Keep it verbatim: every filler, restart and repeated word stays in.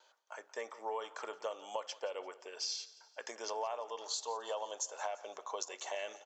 I think Roy could have done much better with this. I think there's a lot of little story elements that happen because they can.